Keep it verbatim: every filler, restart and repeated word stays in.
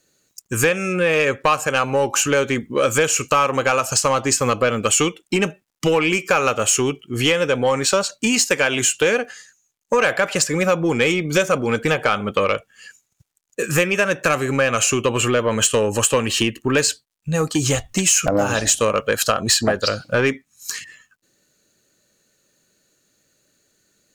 δεν ε, πάθαινε αμόκ, σου λέει ότι δεν σουτάρουμε καλά, θα σταματήσετε να παίρνετε τα σουτ. Είναι πολύ καλά τα σουτ, βγαίνετε μόνοι σας, είστε καλοί σουτέρ. Ωραία, κάποια στιγμή θα μπουν ή δεν θα μπουν, τι να κάνουμε τώρα. Δεν ήταν τραβηγμένα σουτ όπως βλέπαμε στο Βοστόνι Heat που λες, ναι, οκ, okay, γιατί σουτάρεις τώρα από τα επτά κόμμα πέντε μέτρα. Δηλαδή.